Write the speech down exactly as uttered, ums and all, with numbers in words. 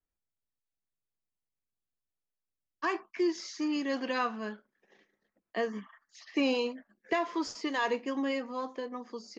Ai, que giro, adorava. Ad- Sim, está a funcionar, aquilo meia volta não funciona.